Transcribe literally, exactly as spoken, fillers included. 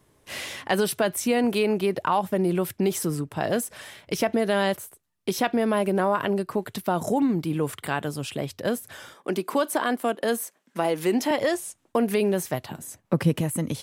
Also spazieren gehen geht auch, wenn die Luft nicht so super ist. Ich habe mir damals, ich habe mir mal genauer angeguckt, warum die Luft gerade so schlecht ist. Und die kurze Antwort ist, weil Winter ist und wegen des Wetters. Okay, Kerstin, ich